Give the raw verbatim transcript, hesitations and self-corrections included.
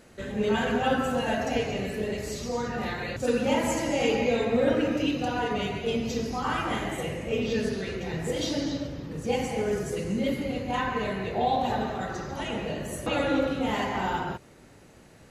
And the amount of notes that I've taken has been extraordinary. So yesterday, we are really deep diving into financing Asia's green transition, because yes, there is a significant gap there, and we all have a part to play in this. We are looking at uh,